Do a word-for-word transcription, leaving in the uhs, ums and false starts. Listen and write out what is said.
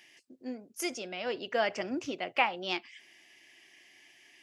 嗯，自己没有一个整体的概念。